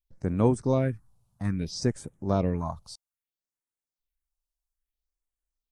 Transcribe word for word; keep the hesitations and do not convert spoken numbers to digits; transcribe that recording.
the nose glide, and the six ladder locks.